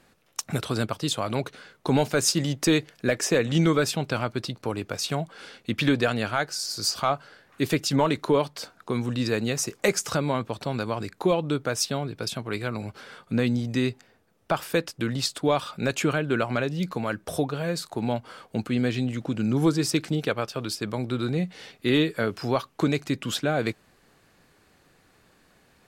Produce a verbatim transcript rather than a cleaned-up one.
La troisième partie sera donc comment faciliter l'accès à l'innovation thérapeutique pour les patients. Et puis le dernier axe, ce sera effectivement les cohortes. Comme vous le disiez Agnès, c'est extrêmement important d'avoir des cohortes de patients, des patients pour lesquels on, on a une idée parfaite de l'histoire naturelle de leur maladie, comment elle progresse, comment on peut imaginer du coup de nouveaux essais cliniques à partir de ces banques de données et euh, pouvoir connecter tout cela avec